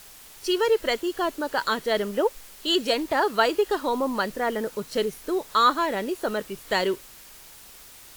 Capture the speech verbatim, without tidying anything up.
చివరి ప్రతీకాత్మక ఆచారంలో, ఈ జంట వైదిక హోమం మంత్రాలను ఉచ్ఛరిస్తూ ఆహారాన్ని సమర్పిస్తారు.